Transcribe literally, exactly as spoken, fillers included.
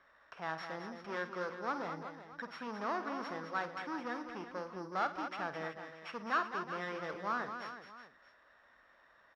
Casson, dear good woman, could see no reason why two young people who loved each other should not be married at once.